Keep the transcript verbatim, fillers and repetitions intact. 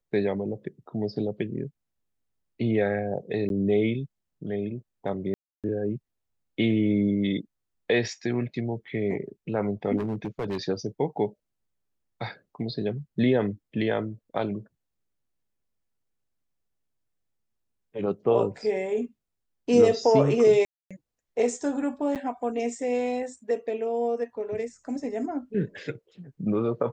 se llama el ape- ¿cómo es el apellido? Y eh, el Neil, Neil también de ahí. Y este último que lamentablemente falleció hace poco, ah, ¿cómo se llama? Liam, Liam algo, pero Ok. todos, Y de, los po- y cinco. de estos grupos de japoneses de pelo de colores, ¿cómo se llama? No,